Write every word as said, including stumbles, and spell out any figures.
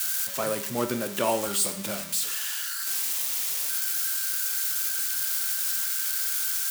by like more than a dollar sometimes.